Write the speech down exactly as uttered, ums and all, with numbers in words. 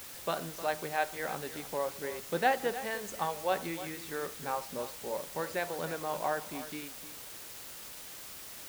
buttons like we have here on the G four oh three. But that depends on what you use your mouse most for. For example, M M O R P G,